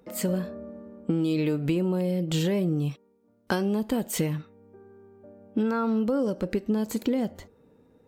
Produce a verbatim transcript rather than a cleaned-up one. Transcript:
Цла. Нелюбимая Дженни. Аннотация. Нам было по пятнадцать лет.